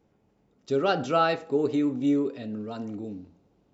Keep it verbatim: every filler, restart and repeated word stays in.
Gerald Drive Goldhill View and Ranggung